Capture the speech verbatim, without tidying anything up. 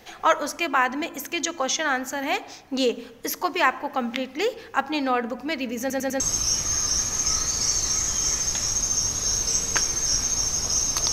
और उसके बाद में इसके जो क्वेश्चन आंसर है ये, इसको भी आपको कम्प्लीटली अपनी नोटबुक में रिविजन